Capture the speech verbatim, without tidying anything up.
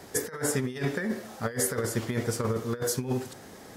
este recipiente, a este recipiente. So let's move